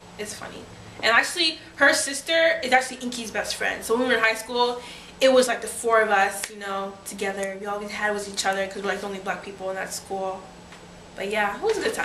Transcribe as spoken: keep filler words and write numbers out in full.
It's funny. And actually, her sister is actually Inky's best friend. So when we were in high school, it was like the four of us, you know, together. We all we had was each other because we're like the only black people in that school. But yeah, it was a good time.